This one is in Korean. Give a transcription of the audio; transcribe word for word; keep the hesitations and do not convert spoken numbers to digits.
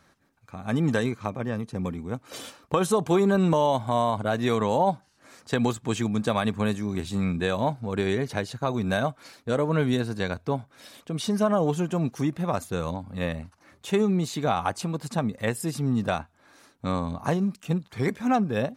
가, 아닙니다. 이게 가발이 아니고 제 머리고요. 벌써 보이는 뭐 어, 라디오로 제 모습 보시고 문자 많이 보내주고 계시는데요. 월요일 잘 시작하고 있나요? 여러분을 위해서 제가 또 좀 신선한 옷을 좀 구입해봤어요. 예, 최윤미 씨가 아침부터 참 애쓰십니다. 어, 아니 되게 편한데